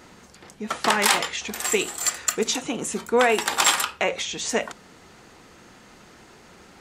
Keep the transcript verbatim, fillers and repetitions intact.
your five extra feet, which I think is a great extra set.